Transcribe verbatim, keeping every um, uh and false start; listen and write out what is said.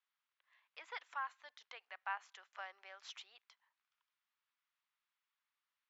Is it faster to take the bus to Fernvale Street?